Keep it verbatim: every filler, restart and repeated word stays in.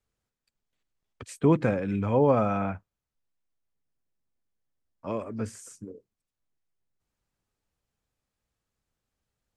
باتيستوتا اللي هو. اه بس.